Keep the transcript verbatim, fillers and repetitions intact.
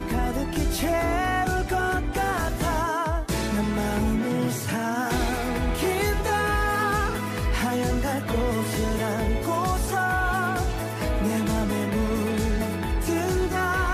가득히 채울 것 같아 난 마음을 삼킨다 하얀 달꽃을 안고서 내 맘에 물